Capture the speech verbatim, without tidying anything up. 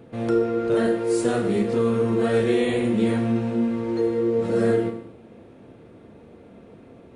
तत्सवितुर्वरेण्यम्